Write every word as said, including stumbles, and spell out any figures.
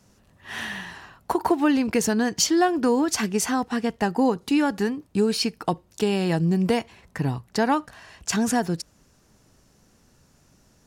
코코볼님께서는 신랑도 자기 사업하겠다고 뛰어든 요식업계였는데 그럭저럭 장사도